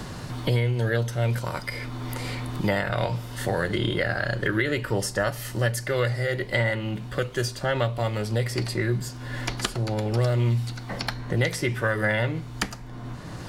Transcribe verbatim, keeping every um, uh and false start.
in the real-time clock. Now, for the uh, the really cool stuff, let's go ahead and put this time up on those Nixie tubes. So we'll run the Nixie program